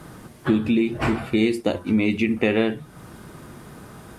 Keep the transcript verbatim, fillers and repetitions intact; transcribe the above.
quickly to face the imagined terror.